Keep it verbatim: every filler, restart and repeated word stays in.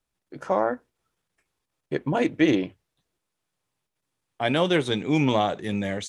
car? It might be. I know there's an umlaut in there